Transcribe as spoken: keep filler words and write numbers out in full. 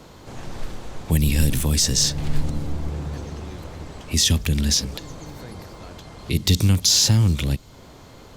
when he heard voices. He stopped and listened. It did not sound like